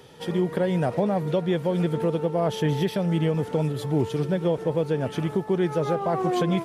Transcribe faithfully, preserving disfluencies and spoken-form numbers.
Czyli Ukraina. Ona w dobie wojny wyprodukowała sześćdziesiąt milionów ton zbóż różnego pochodzenia, czyli kukurydza, rzepaku, pszenicy.